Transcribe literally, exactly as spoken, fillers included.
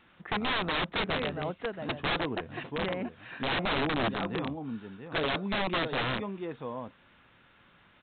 그게 어쩌다가 어쩌다가 좋아서 그래요. 좋아서 네. 그래요. 야구 용어 문제인데요. 야구 용어 문제인데요. 그러니까 야구 경기에서 야구 경기에서